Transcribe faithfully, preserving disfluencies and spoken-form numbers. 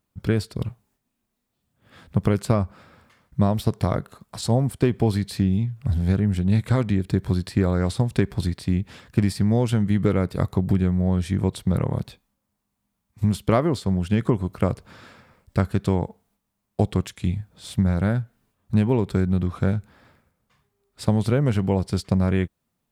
priestor. No predsa mám sa tak a som v tej pozícii, verím, že nie každý je v tej pozícii, ale ja som v tej pozícii, kedy si môžem vyberať, ako bude môj život smerovať. Spravil som už niekoľkokrát takéto otočky v smere. Nebolo to jednoduché. Samozrejme, že bola cesta na riek.